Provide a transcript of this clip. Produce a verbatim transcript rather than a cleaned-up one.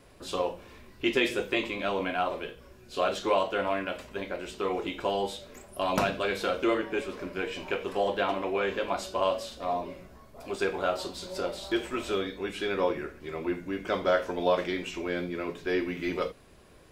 So he takes the thinking element out of it. So I just go out there and I don't even have to think. I just throw what he calls. Um, I, like I said, I threw every pitch with conviction, kept the ball down and away, hit my spots, um, was able to have some success. It's resilient. We've seen it all year. You know, we've, we've come back from a lot of games to win. You know, today we gave up